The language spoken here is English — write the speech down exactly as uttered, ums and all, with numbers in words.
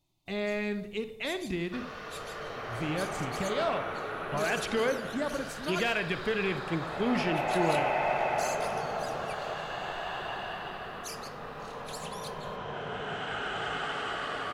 And it ended via T K O. Well, that's good. Yeah, but it's not. You got a definitive conclusion to it.